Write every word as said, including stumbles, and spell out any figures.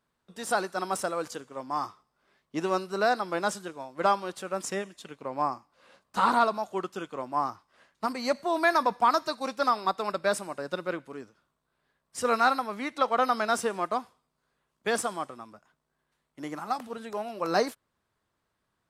புத்திசாலித்தனமாக செலவழிச்சிருக்கிறோமா? இது வந்துல நம்ம என்ன செஞ்சுருக்கோம்? விடாமுயற்சியுடன் சேமிச்சிருக்கிறோமா? தாராளமாக கொடுத்துருக்கிறோமா? நம்ம எப்பவுமே நம்ம பணத்தை குறித்து நம்ம மற்றவங்கள்ட்ட பேச மாட்டோம். எத்தனை பேருக்கு புரியுது? சில நேரம் நம்ம வீட்டில் கூட நம்ம என்ன செய்ய மாட்டோம்? பேச மாட்டோம். நம்ம இன்னைக்கு நல்லா புரிஞ்சுக்கோங்க, உங்கள் லைஃப்